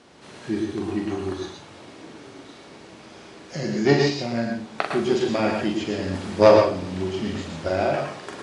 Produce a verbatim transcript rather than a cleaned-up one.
fyzicality. At this time, we just might be changing bottom, which means back.